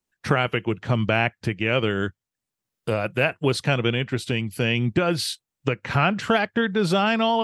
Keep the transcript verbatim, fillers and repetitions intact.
traffic would come back together. Uh, that was kind of an interesting thing. Does the contractor design all